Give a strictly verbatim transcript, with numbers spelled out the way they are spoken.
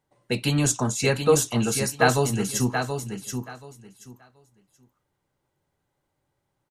pequeños conciertos en los estados del sur.